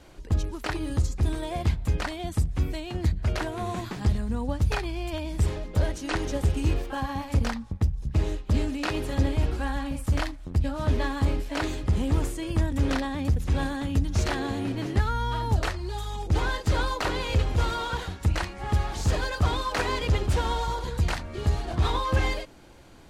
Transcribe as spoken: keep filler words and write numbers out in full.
But you refuse just to let this thing go. I don't know what it is, but you just keep fighting. You need to let Christ in your life, and they will see a new light that's blind and shining. No, I don't know what you're waiting for. Should have already been told. Already.